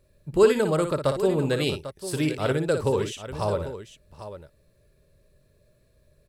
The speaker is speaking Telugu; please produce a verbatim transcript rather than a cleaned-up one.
పోలిన మరొక తత్వం ఉందని శ్రీ అరవింద ఘోష్ భావన.